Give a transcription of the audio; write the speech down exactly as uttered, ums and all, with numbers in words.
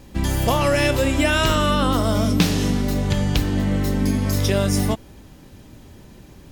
Forever young, just for